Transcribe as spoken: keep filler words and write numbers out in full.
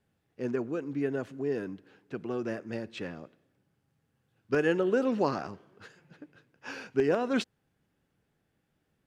and there wouldn't be enough wind to blow that match out. But in a little while, the other